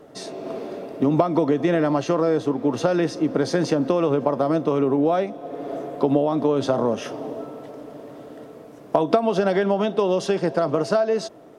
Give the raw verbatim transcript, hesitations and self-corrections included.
De un banco que tiene la mayor red de sucursales y presencia en todos los departamentos del Uruguay como Banco de Desarrollo. Pautamos en aquel momento dos ejes transversales.